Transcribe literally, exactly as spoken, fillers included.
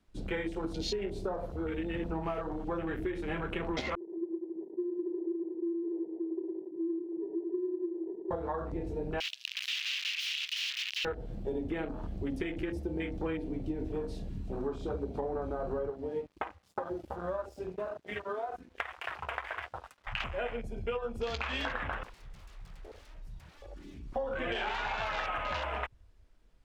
Okay, so it's the same stuff, uh, no matter whether we're facing Hammer Camper. Quite hard to get to the net. And again, we take hits to make plays, we give hits, and we're setting the tone on that right away. For us and that, Peter Mrazek. Evans and Billings on D. Polk it in.